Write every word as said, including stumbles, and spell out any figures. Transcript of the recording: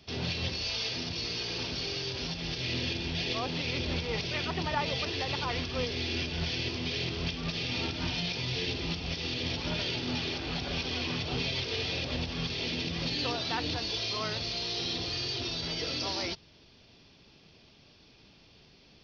Oh, sige, sige. Pero kasi malayo pa yung lalakarin ko eh. So, last transit floor. Okay.